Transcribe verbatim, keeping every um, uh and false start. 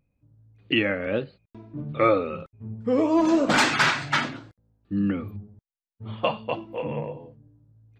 Yes. Uh. No.